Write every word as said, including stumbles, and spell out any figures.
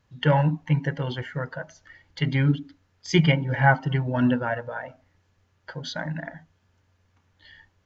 don't think that those are shortcuts. To do secant, you have to do one divided by cosine there.